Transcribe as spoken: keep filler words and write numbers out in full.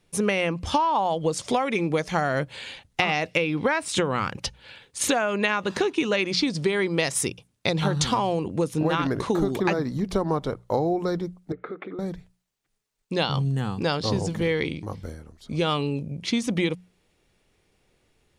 This man, Paul, was flirting with her at a restaurant. So now the cookie lady, she was very messy, and her uh-huh. tone was Wait not a minute. cool. Cookie lady, I, you talking about that old lady, the cookie lady? No, no, no. She's oh, okay. a very My bad. I'm sorry. young. She's a beautiful.